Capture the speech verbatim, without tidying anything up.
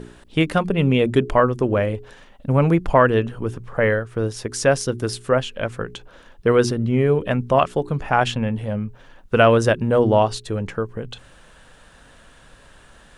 He accompanied me a good part of the way, and when we parted with a prayer for the success of this fresh effort, there was a new and thoughtful compassion in him that I was at no loss to interpret.